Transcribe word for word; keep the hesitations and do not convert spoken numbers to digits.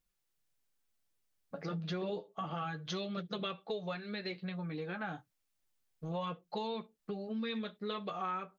मतलब जो, हाँ जो मतलब आपको वन में देखने को मिलेगा ना, वो आपको टू में मतलब आप